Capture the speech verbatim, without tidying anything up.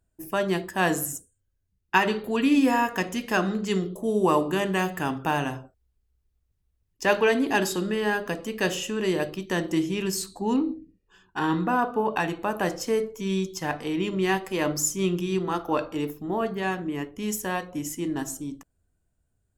kufanya kazi. Alikulia katika mji mkuu wa Uganda, Kampala. Kyagulanyi alisomea katika shule ya Kitante Hill School ambapo alipata cheti cha elimu yake ya msingi mwaka wa elfu moja mia tisa tisini na sita.